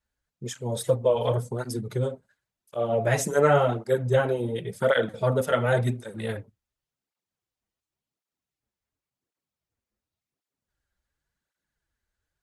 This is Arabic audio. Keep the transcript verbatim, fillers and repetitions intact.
مش مواصلات بقى وقرف وهنزل وكده. فبحس ان انا بجد يعني فرق الحوار ده فرق معايا جدا يعني.